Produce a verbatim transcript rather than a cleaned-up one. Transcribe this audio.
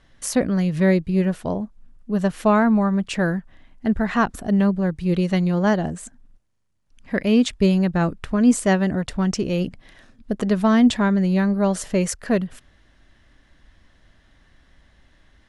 certainly very beautiful, with a far more mature and perhaps a nobler beauty than Yoletta's. Her age being about twenty-seven or twenty-eight, but the divine charm in the young girl's face could,